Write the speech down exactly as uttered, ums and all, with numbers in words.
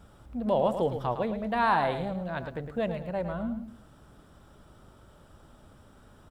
จะบอกว่าสวมเขาก็ยังไม่ได้มันอาจจะเป็นเพื่อนกันก็ได้มั้ง